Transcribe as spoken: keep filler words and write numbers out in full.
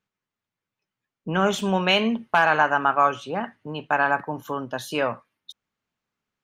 No és moment per a la demagògia ni per a la confrontació.